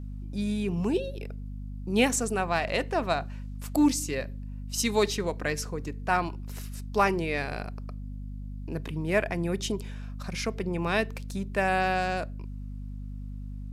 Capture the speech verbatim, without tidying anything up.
И мы, не осознавая этого, в курсе всего, чего происходит. Там в плане, например, они очень хорошо поднимают какие-то